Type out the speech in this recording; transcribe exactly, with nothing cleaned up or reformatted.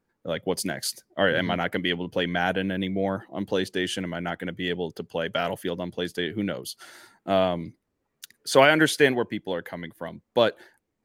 Like, what's next? All right, mm-hmm. am I not going to be able to play Madden anymore on PlayStation? Am I not going to be able to play Battlefield on PlayStation? Who knows? Um, so I understand where people are coming from, but